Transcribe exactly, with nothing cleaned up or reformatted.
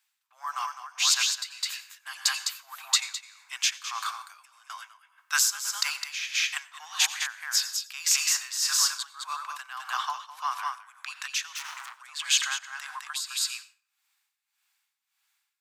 Born on March seventeenth, nineteen forty-two, in Chicago, Illinois. The son of Danish and Polish parents, Gacy and his siblings grew up with an alcoholic father who would beat the children with a razor strap they were perceived